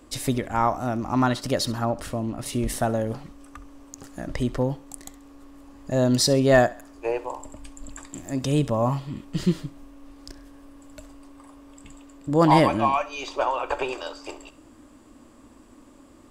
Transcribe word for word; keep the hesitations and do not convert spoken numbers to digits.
to figure it out. Um, I managed to get some help from a few fellow uh, people. Um, so yeah. Gay bar. A gay bar. One oh hit. Oh my god, you smell like a penis.